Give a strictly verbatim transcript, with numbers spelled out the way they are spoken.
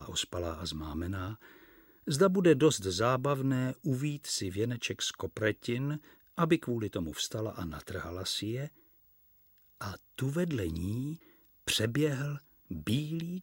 a ospalá a zmámená, zda bude dost zábavné uvít si věneček z kopretin, aby kvůli tomu vstala a natrhala si je, a tu vedle ní přeběhl bílý